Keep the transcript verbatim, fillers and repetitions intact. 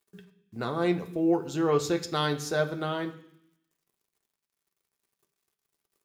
nine four zero six nine seven nine.